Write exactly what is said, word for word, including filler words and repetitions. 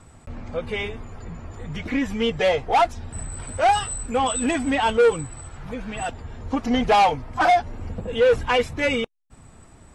Okay, decrease me there. What? Uh, no, leave me alone. Leave me. Put me down. Uh, yes, I stay here.